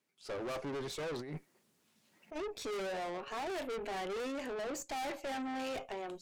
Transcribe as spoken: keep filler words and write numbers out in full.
So welcome to the show, Z. Thank you. Hi, everybody. Hello, Star Family. I am